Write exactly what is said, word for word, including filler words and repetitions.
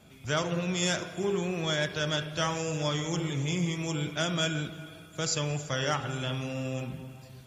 ذرهم يأكلوا ويتمتعوا ويلههم الأمل فسوف يعلمون